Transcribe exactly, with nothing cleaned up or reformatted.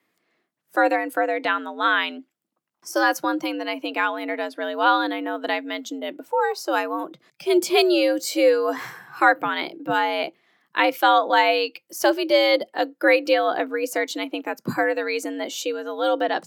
further and further down the line. So that's one thing that I think Outlander does really well, and I know that I've mentioned it before, so I won't continue to harp on it, but I felt like Sophie did a great deal of research, and I think that's part of the reason that she was a little bit up-